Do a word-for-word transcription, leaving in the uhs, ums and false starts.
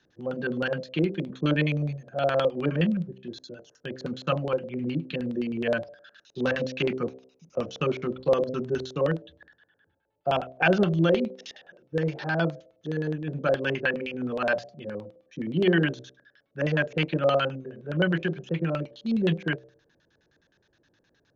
London landscape, including uh, women, which is, uh, makes them somewhat unique in the uh, landscape of, of social clubs of this sort. Uh, as of late, they have, uh, and by late I mean in the last you know few years, they have taken on, the membership has taken on a keen interest